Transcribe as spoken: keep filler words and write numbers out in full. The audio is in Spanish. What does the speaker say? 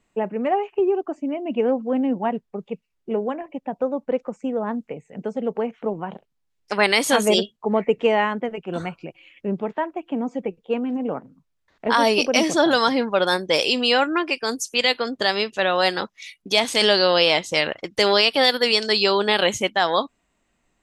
La primera vez que yo lo cociné me quedó bueno igual, porque lo bueno es que está todo precocido antes, entonces lo puedes probar Bueno, eso a ver sí. cómo te queda antes de que lo mezcle. Lo importante es que no se te queme en el horno. Eso es Ay, súper eso es lo más importante. importante. Y mi horno que conspira contra mí, pero bueno, ya sé lo que voy a hacer. Te voy a quedar debiendo yo una receta a vos.